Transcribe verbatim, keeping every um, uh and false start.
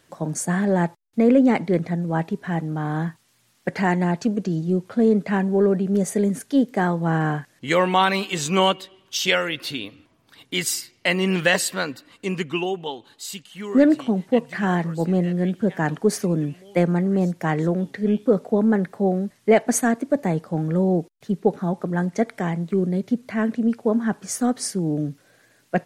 ของสหรัฐในระยะเดือนธันวาที่ผ่านมาประธานาธิบดียูเครนท่านโวโลดิเมียร์เซเลนสกี้กล่าวว่า Your money is not charity. It's an investment in the global security. เงินของพวกท่านบ่แม่นเงินเพื่อการกุศลแต่มันแม่นการลงทุนเพื่อความมั่นคงและประชาธิปไตยของโลกที่พวกเขากำลังจัดการอยู่ในทิศทางที่มีความรับผิดชอบสูงประ